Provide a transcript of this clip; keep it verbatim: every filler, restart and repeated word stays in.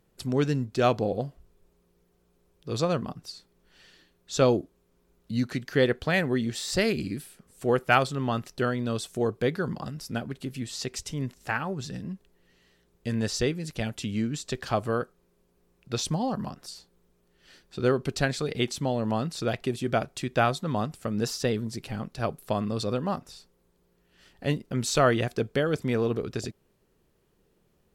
It's more than double those other months. So you could create a plan where you save four thousand dollars a month during those four bigger months, and that would give you sixteen thousand dollars in this savings account to use to cover the smaller months. So there were potentially eight smaller months, so that gives you about two thousand dollars a month from this savings account to help fund those other months. And I'm sorry, you have to bear with me a little bit with this.